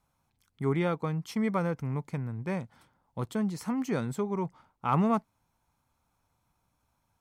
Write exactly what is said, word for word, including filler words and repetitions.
요리학원 취미반을 등록했는데 어쩐지 삼 주 연속으로 아무 맛